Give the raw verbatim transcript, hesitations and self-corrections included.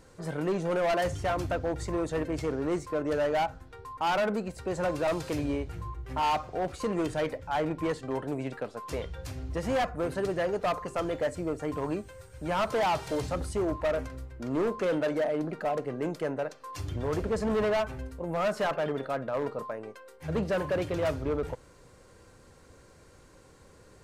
Release होने वाला है शाम तक, ऑफिशियल वेबसाइट पे इसे रिलीज कर दिया जाएगा। आरआरबी की स्पेशल एग्जाम के लिए आप official website I B P S dot in visit कर सकते हैं। जैसे ही आप वेबसाइट पे जाएंगे तो आपके सामने एक ऐसी वेबसाइट होगी, यहाँ पे आपको सबसे ऊपर न्यू के अंदर या एडमिट कार्ड के लिंक के अंदर नोटिफिकेशन मिलेगा और वहां से आप एडमिट कार्ड डाउनलोड कर पाएंगे। अधिक जानकारी के लिए आप वीडियो में